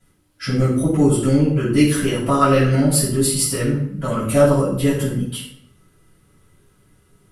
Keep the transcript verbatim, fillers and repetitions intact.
Je me propose donc de décrire parallèlement ces deux systèmes dans le cadre diatonique.